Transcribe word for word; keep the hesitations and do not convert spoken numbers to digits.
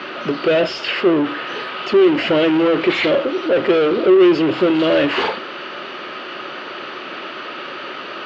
the best for doing fine work. It's not like a, a razor thin knife.